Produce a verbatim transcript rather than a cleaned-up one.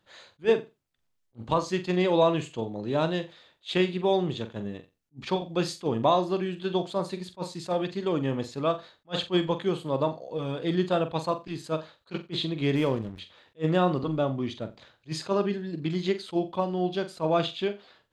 Ve pas yeteneği olağanüstü olmalı. Yani şey gibi olmayacak hani çok basit oyun. Bazıları yüzde doksan sekiz pas isabetiyle oynuyor mesela. Maç boyu bakıyorsun adam e, elli tane pas attıysa kırk beşini geriye oynamış. E ne anladım ben bu işten? Risk alabilecek, soğukkanlı olacak, savaşçı